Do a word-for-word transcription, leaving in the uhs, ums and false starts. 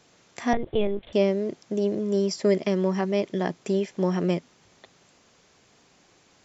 Tan Ean Kiam Lim Nee Soon and Mohamed Latiff Mohamed